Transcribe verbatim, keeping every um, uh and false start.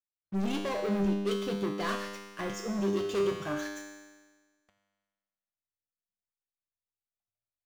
Lieber um die Ecke gedacht, als um die Ecke gebracht.